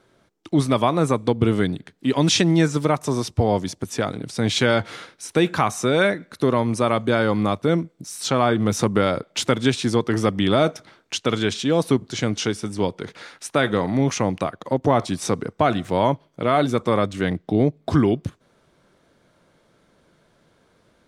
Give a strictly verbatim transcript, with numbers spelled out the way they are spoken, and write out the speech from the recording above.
uznawane za dobry wynik. I on się nie zwraca zespołowi specjalnie. W sensie z tej kasy, którą zarabiają na tym, strzelajmy sobie czterdzieści złotych za bilet, czterdzieści osób, tysiąc sześćset złotych. Z tego muszą tak opłacić sobie paliwo, realizatora dźwięku, klub,